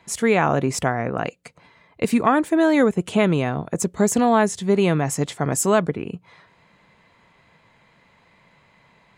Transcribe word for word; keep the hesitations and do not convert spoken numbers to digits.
reality star I like. If you aren't familiar with a Cameo, it's a personalized video message from a celebrity.